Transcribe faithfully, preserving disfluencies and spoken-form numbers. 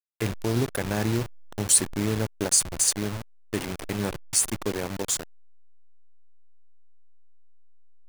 el pueblo canario constituye una plasmación del ingenio artístico de ambos.